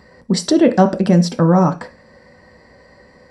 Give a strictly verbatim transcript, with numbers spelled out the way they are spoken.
We stood it up against a rock.